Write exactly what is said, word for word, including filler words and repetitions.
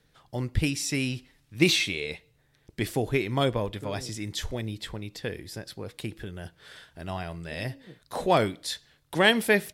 on P C this year before hitting mobile devices in twenty twenty-two. So that's worth keeping a, an eye on there. Quote, Grand Theft